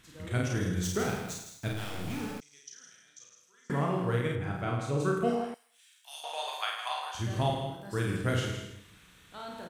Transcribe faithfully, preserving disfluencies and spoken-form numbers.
The country in distress, and now you can get your hands on a free Ronald Reagan half-ounce silver coin. All qualified callers who call rated precious